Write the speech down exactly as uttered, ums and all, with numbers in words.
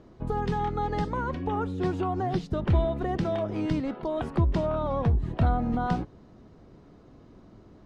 Tornano nema pošužo nešto povredno ili poskupo. Na, na.